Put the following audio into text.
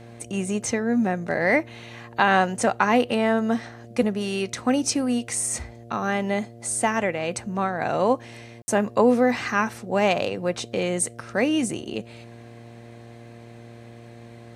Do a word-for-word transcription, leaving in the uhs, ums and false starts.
It's easy to remember. Um, so I am going to be twenty-two weeks on Saturday, tomorrow. So I'm over halfway, which is crazy.